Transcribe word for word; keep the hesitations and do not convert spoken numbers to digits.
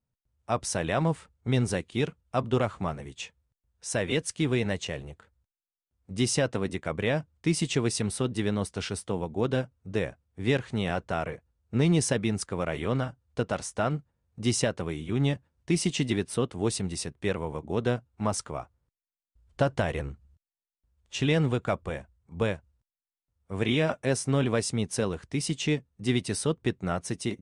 Абсалямов Мензакир Абдурахманович. Советский военачальник. десятого декабря тысяча восемьсот девяносто шестого года, Д. Верхние Отары, ныне Сабинского района, Татарстан, десятого июня тысяча девятьсот восемьдесят первого года, Москва. Татарин. Член ВКП, Б. В РИА С ноль восемь тысяч девятьсот пятнадцать